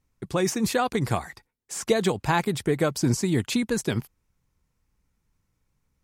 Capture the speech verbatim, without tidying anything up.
Place in shopping cart. Schedule package pickups and see your cheapest and